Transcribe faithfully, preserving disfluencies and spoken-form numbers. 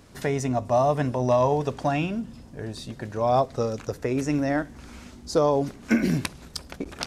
phasing above and below the plane. There's, you could draw out the, the phasing there. So